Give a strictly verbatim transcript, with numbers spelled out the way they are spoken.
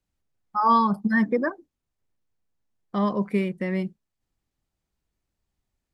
اه اسمها كده. اه اوكي تمام.